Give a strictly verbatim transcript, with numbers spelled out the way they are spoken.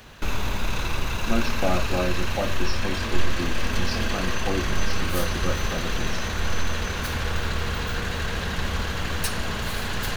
Most fireflies are quite distasteful to eat and sometimes poisonous to vertebrate predators.